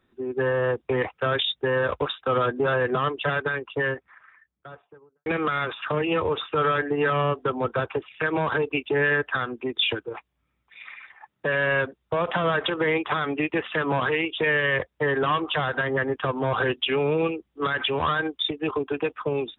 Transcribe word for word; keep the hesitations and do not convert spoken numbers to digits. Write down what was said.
زیر بهداشت استرالیا اعلام کردن که بسته بودن مرزهای استرالیا به مدت سه ماه دیگه تمدید شده. با توجه به این تمدید سه ماهه‌ای که اعلام کردن، یعنی تا ماه جون، مجموعاً چیزی حدود پانزده